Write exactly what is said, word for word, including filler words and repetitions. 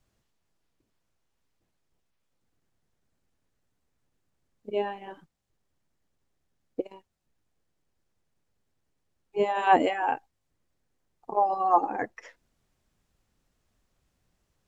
Ja, ja, ja, ja, ja. Oh,